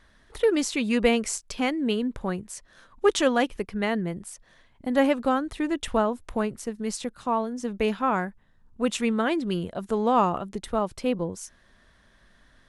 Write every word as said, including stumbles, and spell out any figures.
through Mister Eubank's ten main points, which are like the commandments, and I have gone through the twelve points of Mister Collins of Behar, which remind me of the law of the twelve tables.